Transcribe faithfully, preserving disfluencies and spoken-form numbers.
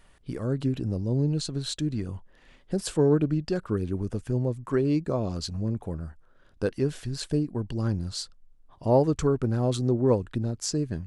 He argued in the loneliness of his studio, henceforward to be decorated with a film of gray gauze in one corner, that if his fate were blindness, all the Torpenhows in the world could not save him.